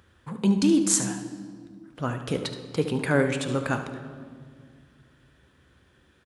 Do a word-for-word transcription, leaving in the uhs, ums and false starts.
"Oh, indeed, sir," replied Kit, taking courage to look up.